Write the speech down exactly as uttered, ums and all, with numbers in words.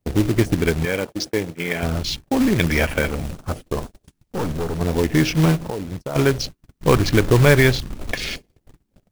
που είπε και στην πρεμιέρα της ταινίας. Πολύ ενδιαφέρον αυτό. Όλοι μπορούμε να βοηθήσουμε, όλοι είναι challenge, όλες οι λεπτομέρειες.